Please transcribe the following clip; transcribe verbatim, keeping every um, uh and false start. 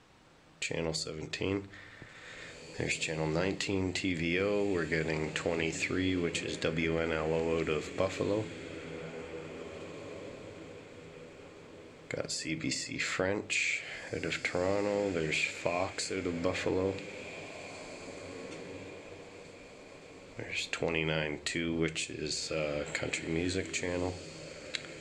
Channel seventeen. There's channel nineteen T V O. We're getting twenty-three, which is W N L O out of Buffalo. Got C B C French out of Toronto. There's Fox out of Buffalo. There's twenty-nine two, which is uh, country music channel.